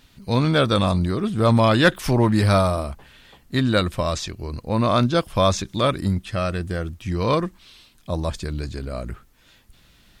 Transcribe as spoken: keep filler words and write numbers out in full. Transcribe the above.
Onu nereden anlıyoruz? Ve ma yekfuru biha illel fasikun. Onu ancak fasıklar inkar eder diyor Allah Celle Celaluhu.